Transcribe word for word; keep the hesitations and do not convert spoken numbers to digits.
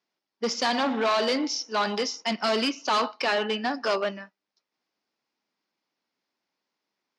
the son of Rawlins Lowndes, an early South Carolina governor.